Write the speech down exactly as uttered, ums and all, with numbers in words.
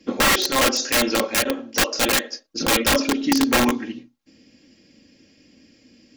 de hoge snelheidstrein zou rijden op dat traject, zou ik dat verkiezen boven vliegen.